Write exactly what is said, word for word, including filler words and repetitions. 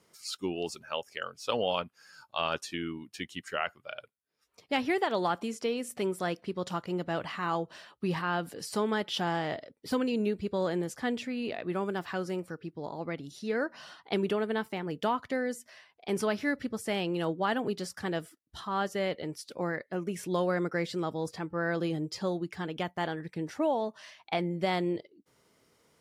schools and healthcare and so on uh, to to keep track of that. Yeah, I hear that a lot these days. Things like people talking about how we have so much, uh, so many new people in this country. We don't have enough housing for people already here, and we don't have enough family doctors. And so I hear people saying, you know, why don't we just kind of pause it and, or at least lower immigration levels temporarily until we kind of get that under control, and then